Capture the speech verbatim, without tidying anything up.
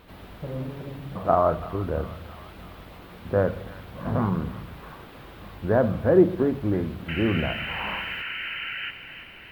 of our students that they have very quickly given up.